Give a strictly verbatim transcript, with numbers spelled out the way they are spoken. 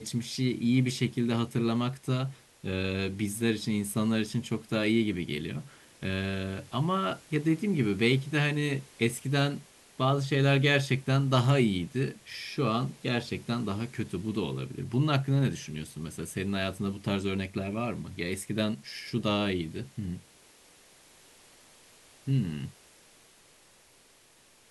geçmişi iyi bir şekilde hatırlamak da e, bizler için, insanlar için çok daha iyi gibi geliyor. E, ama ya dediğim gibi belki de hani eskiden bazı şeyler gerçekten daha iyiydi. Şu an gerçekten daha kötü. Bu da olabilir. Bunun hakkında ne düşünüyorsun mesela? Senin hayatında bu tarz örnekler var mı? Ya eskiden şu daha iyiydi. Hı. Hmm.